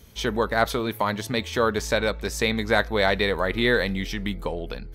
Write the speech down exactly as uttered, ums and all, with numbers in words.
Should work absolutely fine. Just make sure to set it up the same exact way I did it right here, and you should be golden.